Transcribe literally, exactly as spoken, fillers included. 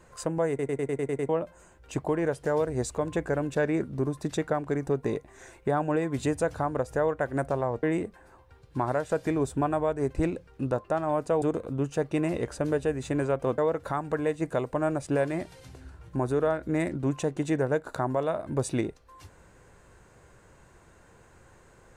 कसंबा येथे चिकोडी रस्त्यावर हेस्कॉमचे कर्मचारी दुरुस्तीचे काम करीत होते. यामुळे विजेचा खांब रस्त्यावर टाकण्यात आला होता. महाराष्ट्रातील उस्मानाबाद येथील दत्ता नावाचा मजूर दुचाकीने एकसंब्याच्या दिशेने जात होता. त्यावर खांब पडल्याची कल्पना नसल्याने मजुराने दुचाकीची धडक खांबाला बसली.